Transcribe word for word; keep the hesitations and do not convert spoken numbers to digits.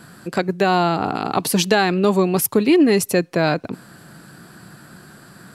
когда обсуждаем новую маскулинность, это там,